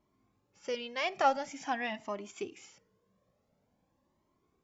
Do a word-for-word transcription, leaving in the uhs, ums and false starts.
seventy nine thousand six hundred and forty six